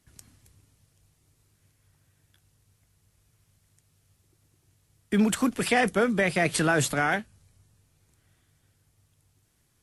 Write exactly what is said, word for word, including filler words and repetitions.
U moet goed begrijpen, Bergrijkse luisteraar,